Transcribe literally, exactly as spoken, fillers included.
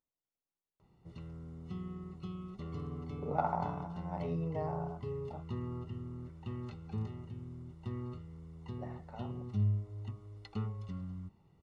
うわー、いいなー。なんか